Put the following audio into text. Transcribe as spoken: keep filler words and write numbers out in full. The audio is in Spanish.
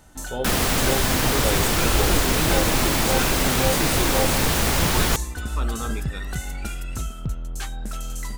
Panorámica.